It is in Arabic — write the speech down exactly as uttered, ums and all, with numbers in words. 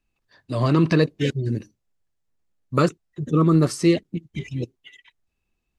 لو هنام ثلاث ايام هنام. بس طالما النفسيه